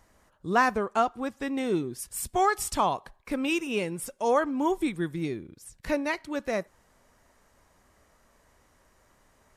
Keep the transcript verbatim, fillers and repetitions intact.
Lather up with the news, sports talk, comedians, or movie reviews. Connect with that